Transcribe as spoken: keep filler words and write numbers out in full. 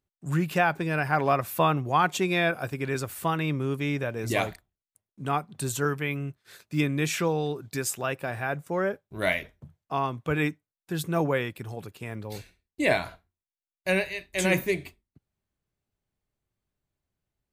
recapping it. I had a lot of fun watching it. I think it is a funny movie that is yeah. like not deserving the initial dislike I had for it. Right. Um, but it there's no way it can hold a candle. Yeah. And and, and to, I think